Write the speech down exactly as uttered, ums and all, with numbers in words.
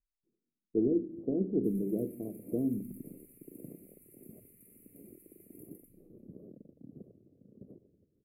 The lake sparkled in the red-hot sun.